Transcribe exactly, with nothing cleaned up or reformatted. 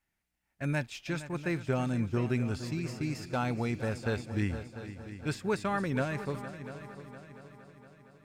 And that's just what they've done in building the C C Skywave S S B, the Swiss Army knife of